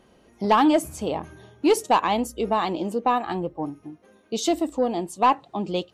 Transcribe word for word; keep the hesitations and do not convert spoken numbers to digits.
Lang ist's her. Jüst war einst über eine Inselbahn angebunden. Die Schiffe fuhren ins Watt und legten